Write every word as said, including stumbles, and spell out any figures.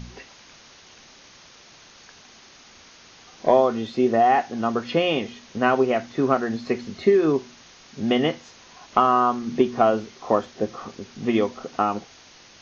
Oh, did you see that? The number changed. Now we have two hundred sixty-two minutes um, because, of course, the video um,